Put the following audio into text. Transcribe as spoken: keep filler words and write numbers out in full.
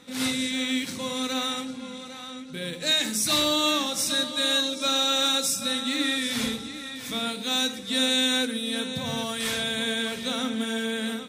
میخورم به احساس دل بستگی، فقط گریه پای غمه.